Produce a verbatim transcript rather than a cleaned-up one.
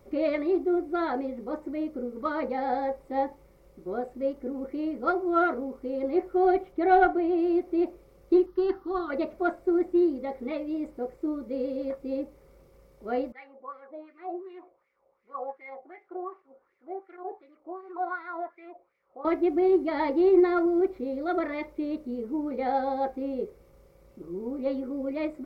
Келиду заміж, бо свекрух бояться, бо свекрухи говорухи не хочуть робити, тільки ходять по сусідах невісток судити. Ой, дай Боже мені, Боже, свекруху, свекрухеньку мати, хоч би я їй научила в рецеті гуляти. Гуляй, гуляй,